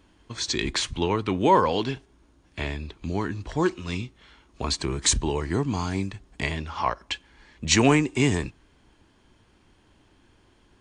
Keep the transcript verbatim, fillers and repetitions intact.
Loves to explore the world, and more importantly, wants to explore your mind and heart. Join in